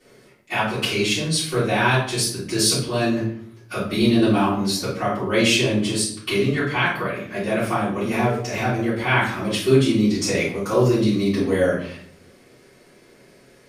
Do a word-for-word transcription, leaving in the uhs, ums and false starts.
applications for that, just the discipline of being in the mountains, the preparation, just getting your pack ready, identifying what do you have to have in your pack, how much food you need to take, what clothing do you need to wear.